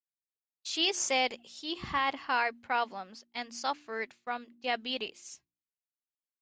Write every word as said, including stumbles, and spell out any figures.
She said he had heart problems and suffered from diabetes.